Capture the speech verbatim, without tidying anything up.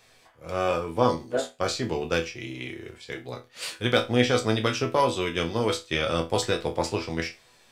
Вам да. спасибо, удачи и всех благ. Ребят, мы сейчас на небольшую паузу уйдем, новости. После этого послушаем еще